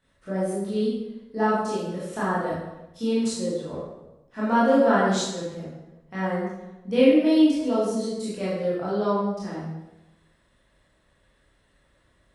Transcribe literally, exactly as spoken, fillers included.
Presently, Loveday, the father, came to the door. Her mother vanished with him, and they remained closeted together a long time.